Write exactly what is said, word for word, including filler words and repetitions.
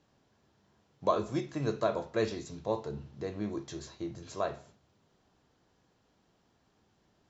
But if we think the type of pleasure is important, then we would choose Hayden's life.